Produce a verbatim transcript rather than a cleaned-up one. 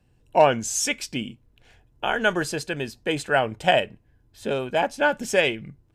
On sixty. Our number system is based around ten, so that's not the same.